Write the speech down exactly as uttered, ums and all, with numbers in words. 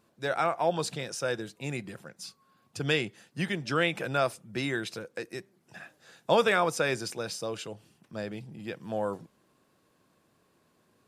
there, I almost can't say there's any difference. To me, you can drink enough beers to it. it the only thing I would say is it's less social. Maybe you get more